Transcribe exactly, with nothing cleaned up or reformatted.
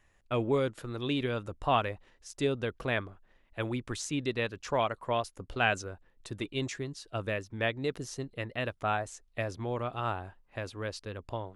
A word from the leader of the party stilled their clamor, and we proceeded at a trot across the plaza to the entrance of as magnificent an edifice as mortal eye has rested upon.